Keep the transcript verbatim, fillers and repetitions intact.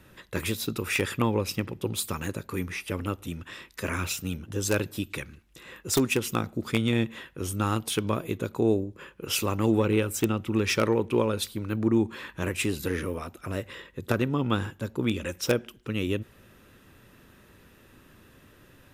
Takže se to všechno vlastně potom stane takovým šťavnatým, krásným dezertíkem. Současná kuchyně zná třeba i takovou slanou variaci na tuhle šarlotu, ale s tím nebudu radši zdržovat. Ale tady máme takový recept úplně jednoduchý.